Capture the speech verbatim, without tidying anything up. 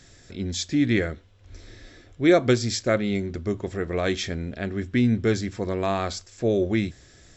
in studio. We are busy studying the book of Revelation, and we've been busy for the last four weeks.